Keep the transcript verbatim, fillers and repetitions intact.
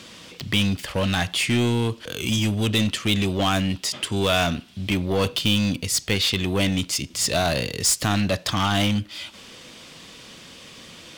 being thrown at you. You wouldn't really want to um, be working, especially when it's it's uh, standard time.